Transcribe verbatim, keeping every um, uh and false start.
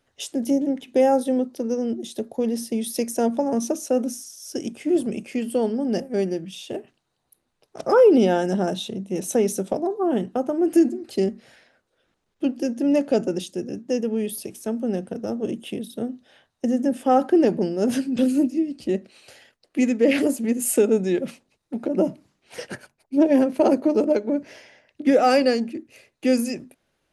İşte diyelim ki beyaz yumurtaların işte kolisi yüz seksen falansa sarısı iki yüz mü iki yüz on mu ne, öyle bir şey. Aynı yani her şey diye, sayısı falan aynı. Adama dedim ki bu, dedim ne kadar işte, dedi. Dedi bu yüz seksen, bu ne kadar, bu iki yüz on. E dedim farkı ne bunların? Bana diyor ki biri beyaz biri sarı diyor. Bu kadar. Yani fark olarak bu. Gö aynen gö- gözü